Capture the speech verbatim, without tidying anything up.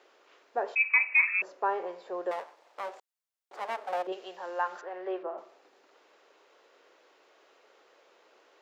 but she has a spine and shoulder and internal bleeding in her lungs and liver.